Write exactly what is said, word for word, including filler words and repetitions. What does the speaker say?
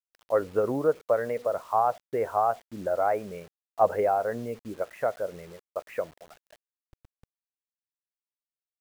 और ज़रूरत पड़ने पर हाथ से हाथ की लड़ाई में अभयारण्य की रक्षा करने में सक्षम होना चाहिए।